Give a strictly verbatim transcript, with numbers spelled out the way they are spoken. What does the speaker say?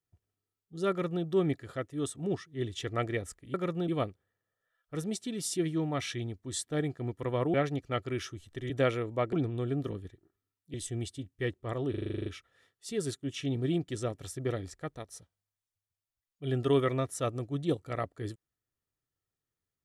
В загородный домик их отвез муж Эли Черногрядской и загородный Иван. Разместились все в его машине, пусть стареньком и правору, багажник на крышу ухитрили, даже в багажном, но лендровере. Если уместить пять пар лыж, все, за исключением Римки, завтра собирались кататься. Лендровер надсадно гудел, карабкаясь.